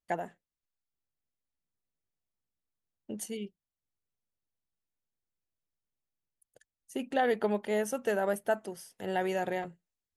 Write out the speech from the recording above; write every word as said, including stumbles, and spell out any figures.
Cada. Sí, sí, claro, y como que eso te daba estatus en la vida real.